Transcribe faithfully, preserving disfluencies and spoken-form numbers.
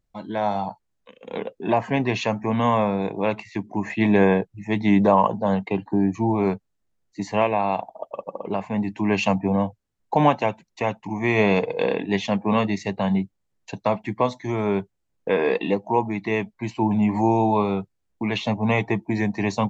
La, euh, la fin des championnats euh, voilà, qui se profile, euh, je veux dire, dans, dans quelques jours, euh, ce sera la, la fin de tous les championnats. Comment tu as, tu as trouvé euh, euh, les championnats de cette année? Tu, t'as- tu penses que euh, les clubs étaient plus au niveau, euh, ou les championnats étaient plus intéressants